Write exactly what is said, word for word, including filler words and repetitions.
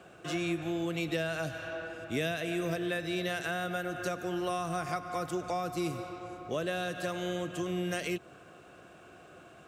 أجيبوا نداءه يا أيها الذين آمنوا اتقوا الله حق تقاته ولا تموتن إلا